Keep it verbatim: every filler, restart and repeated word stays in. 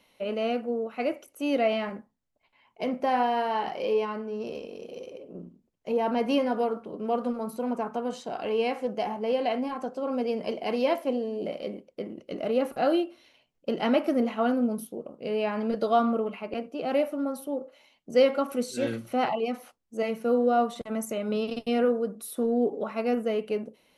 علاج وحاجات كتيرة يعني. انت يعني هي مدينة برضو برضو المنصورة ما تعتبرش أرياف الدقهلية، لأن هي هتعتبر مدينة. الأرياف ال... ال... ال... الأرياف قوي الأماكن اللي حوالين المنصورة، يعني متغمر والحاجات دي أرياف المنصورة. زي كفر الشيخ ايوه. فيها أرياف زي فوة وشمس عمير والدسوق وحاجات زي كده.